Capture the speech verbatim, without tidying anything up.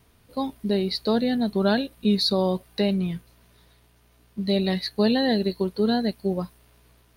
De Historia Natural y Zootecnia de la Escuela de Agricultura de Cuba.